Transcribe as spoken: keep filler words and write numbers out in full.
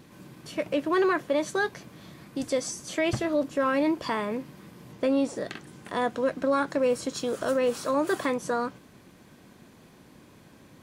if you want a more finished look, you just trace your whole drawing in pen, then use a, a block eraser to erase all of the pencil.